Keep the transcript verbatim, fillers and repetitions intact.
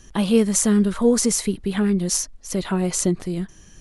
"I hear the sound of horses' feet behind us," said Hyacinthia.